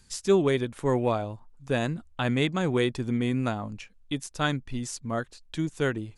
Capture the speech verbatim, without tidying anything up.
Still waited for a while. Then, I made my way to the main lounge. Its timepiece marked two thirty.